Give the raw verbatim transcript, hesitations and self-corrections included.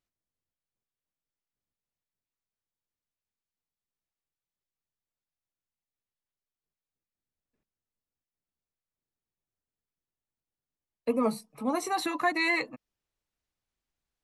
え、でも、友達の紹介で